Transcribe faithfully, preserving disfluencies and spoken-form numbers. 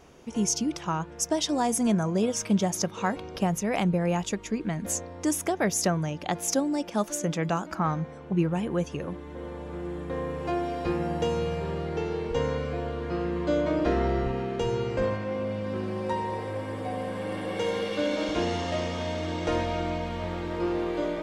Northeast Utah, specializing in the latest congestive heart, cancer, and bariatric treatments. Discover Stone Lake at stone lake health center dot com. We'll be right with you.